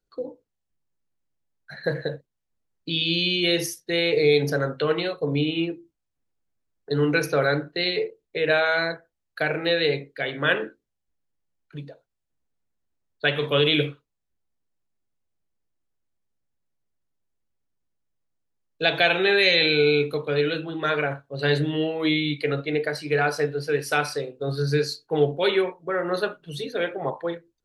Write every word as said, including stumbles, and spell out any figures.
rico. Y este, en San Antonio comí en un restaurante, era carne de caimán frita, o sea, cocodrilo. La carne del cocodrilo es muy magra, o sea, es muy, que no tiene casi grasa, entonces se deshace, entonces es como pollo, bueno, no sé, pues sí, sabía como a pollo.